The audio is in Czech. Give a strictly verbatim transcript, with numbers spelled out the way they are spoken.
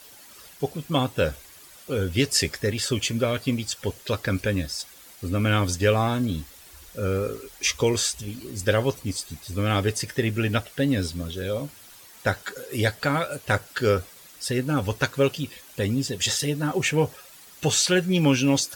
Pokud máte věci, které jsou čím dál tím víc pod tlakem peněz, to znamená vzdělání, školství, zdravotnictví, to znamená věci, které byly nad penězma, že jo, tak, jaká, tak se jedná o tak velký peníze, že se jedná už o poslední možnost,